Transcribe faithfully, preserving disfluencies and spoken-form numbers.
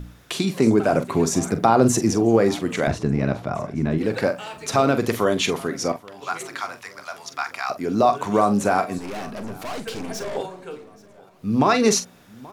Key thing with that, of course, is the balance is always redressed in the N F L. You know, you look at turnover differential, for example, that's the kind of thing that levels back out. Your luck runs out in the end. And the Vikings are minus